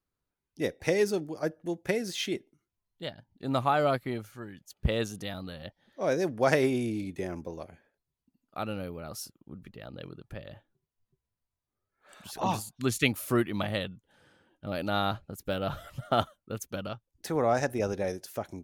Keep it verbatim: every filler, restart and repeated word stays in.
Yeah, pears are well, pears are shit. Yeah, in the hierarchy of fruits, pears are down there. Oh, they're way down below. I don't know what else would be down there with a pear. Just, oh. I'm just listing fruit in my head. I'm like, nah, that's better. Nah, that's better. To what I had the other day that's fucking